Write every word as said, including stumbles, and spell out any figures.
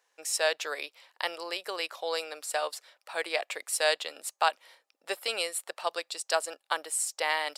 surgery and legally calling themselves podiatric surgeons, but the thing is, the public just doesn't understand